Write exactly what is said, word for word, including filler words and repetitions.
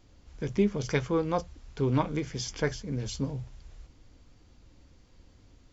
The thief was careful not to not leave his tracks in the snow.